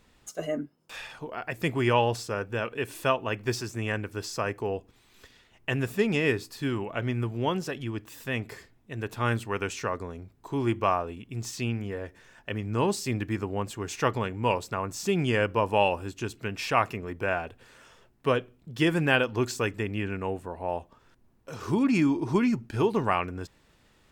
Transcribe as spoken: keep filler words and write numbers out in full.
for him. I think we all said that it felt like this is the end of the cycle. And the thing is, too, I mean, the ones that you would think in the times where they're struggling, Koulibaly, Insigne, I mean, those seem to be the ones who are struggling most. Now, Insigne, above all, has just been shockingly bad. But given that it looks like they need an overhaul, who do you who do you build around in this?